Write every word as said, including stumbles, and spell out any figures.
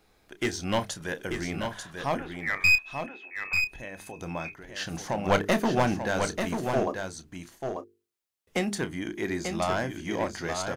is not the arena. Not the How arena. Does, How does one prepare for the migration from whatever one does, whatever before, one does before? Interview, it is Interview, live, you are dressed live. up